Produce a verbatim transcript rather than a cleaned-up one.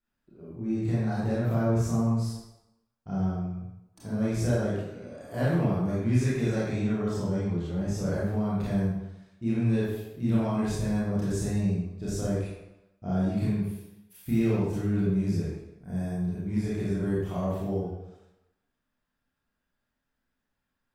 we can identify with songs. Um, and like you said, like everyone, like music is like a universal language, right? So everyone can, even if you don't understand what they're saying, just like uh, you can feel through the music. And music is a very powerful